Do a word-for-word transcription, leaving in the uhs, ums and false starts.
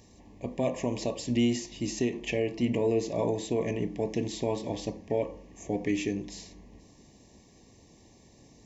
Apart from subsidies, he said charity dollars are also an important source of support for patients.